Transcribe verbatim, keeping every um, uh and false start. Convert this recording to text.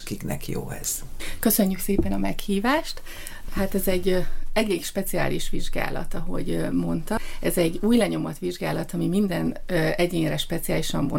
kiknek jó ez. Köszönjük szépen a meghívást. Hát ez egy elég speciális vizsgálat, ahogy mondta. Ez egy új lenyomat vizsgálat, ami minden egyénre speciálisan